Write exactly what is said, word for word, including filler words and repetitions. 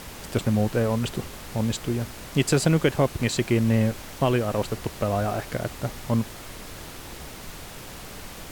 jos ne muut ei onnistu. onnistu. Ja itse asiassa Nugget Hopkinsikin niin aliarvostettu pelaaja ehkä, että on